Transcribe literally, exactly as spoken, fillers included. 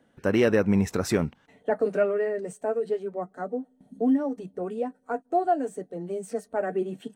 Secretaría de Administración. La Contraloría del Estado ya llevó a cabo una auditoría a todas las dependencias para verificar